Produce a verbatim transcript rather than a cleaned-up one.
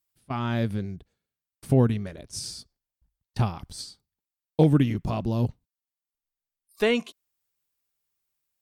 five and forty minutes tops. Over to you, Pablo. Thank